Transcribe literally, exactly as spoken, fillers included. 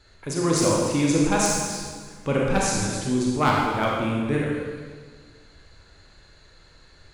As a result, he is a pessimist, but a pessimist who is black without being bitter.